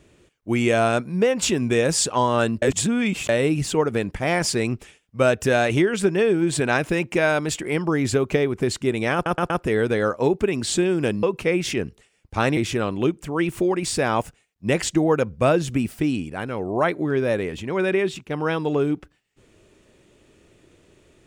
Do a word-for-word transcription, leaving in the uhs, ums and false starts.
We uh, mentioned this on Tuesday, sort of in passing, but uh, here's the news, and I think uh, Mister Embry's okay with this getting out, out there. They are opening soon a location, Pioneer Station on Loop three forty South, next door to Busby Feed. I know right where that is. You know where that is? You come around the loop.